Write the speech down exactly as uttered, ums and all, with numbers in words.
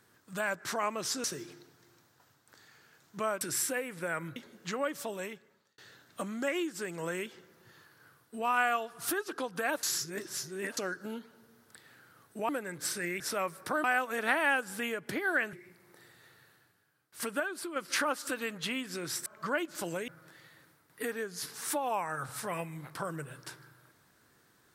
that promises, but to save them joyfully, amazingly, while physical death is certain, imminency of permanence, it has the appearance. For those who have trusted in Jesus gratefully, it is far from permanent.